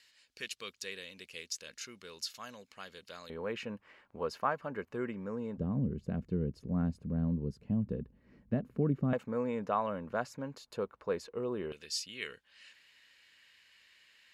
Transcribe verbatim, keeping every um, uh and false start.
PitchBook data indicates that Truebill's final private valuation was five hundred thirty million dollars after its last round was counted. That forty-five million dollars investment took place earlier this year.